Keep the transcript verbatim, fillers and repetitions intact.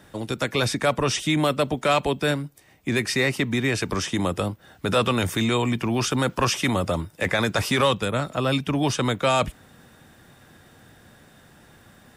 Ούτε τα κλασικά προσχήματα που κάποτε η δεξιά έχει εμπειρία σε προσχήματα. Μετά τον εμφύλιο λειτουργούσε με προσχήματα. Έκανε τα χειρότερα, αλλά λειτουργούσε με κάποιο.